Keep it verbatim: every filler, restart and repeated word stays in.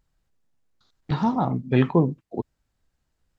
हाँ बिल्कुल।